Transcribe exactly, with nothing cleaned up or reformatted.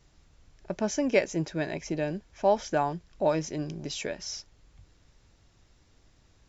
A person gets into an accident falls down or is in distress